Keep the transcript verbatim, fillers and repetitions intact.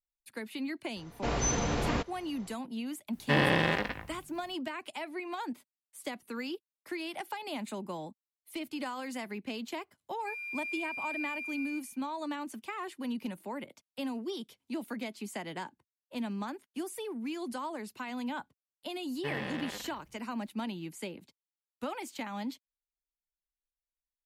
subscription you're paying for. Tap one you don't use and cancel. That's money back every month. Step three, create a financial goal. fifty dollars every paycheck, or let the app automatically move small amounts of cash when you can afford it. In a week, you'll forget you set it up. In a month, you'll see real dollars piling up. In a year, you'll be shocked at how much money you've saved. Bonus challenge.